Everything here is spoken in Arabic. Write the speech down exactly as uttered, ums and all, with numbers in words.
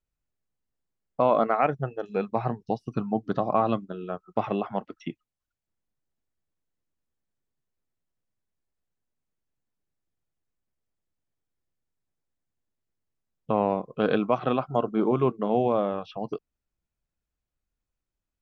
اه انا عارف ان ال- البحر المتوسط الموج بتاعه اعلى من ال- من البحر الاحمر بكتير. اه البحر الاحمر بيقولوا ان هو شواطئ